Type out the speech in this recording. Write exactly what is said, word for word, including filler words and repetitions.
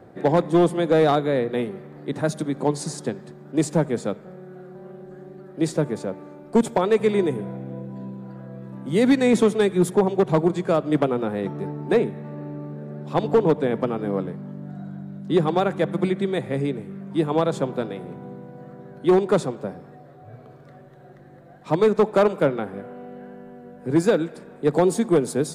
बहुत जोश में गए आ गए नहीं, it has to be consistent, निष्ठा के साथ, निष्ठा के साथ, कुछ पाने के लिए नहीं। ये भी नहीं सोचना है कि उसको हमको ठाकुर जी का आदमी बनाना है एक दिन, नहीं। हम कौन होते हैं बनाने वाले? ये हमारा कैपेबिलिटी में है ही नहीं, ये हमारा क्षमता नहीं है, ये उनका क्षमता है। हमें तो कर्म करना है, रिजल्ट या कॉन्सिक्वेंसेस